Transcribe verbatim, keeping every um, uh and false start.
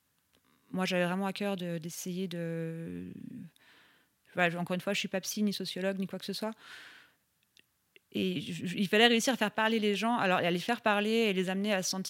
moi, j'avais vraiment à cœur de, d'essayer de... Voilà, encore une fois, je ne suis pas psy, ni sociologue, ni quoi que ce soit. Et je, il fallait réussir à faire parler les gens, alors à les faire parler et les amener à se sentir